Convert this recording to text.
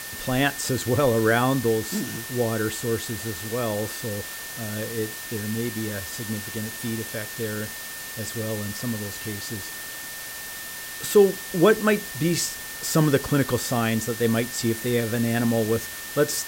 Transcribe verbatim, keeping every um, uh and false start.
plants as well around those mm-hmm. water sources as well. So uh, it, there may be a significant feed effect there as well in some of those cases. So what might be some of the clinical signs that they might see if they have an animal with, let's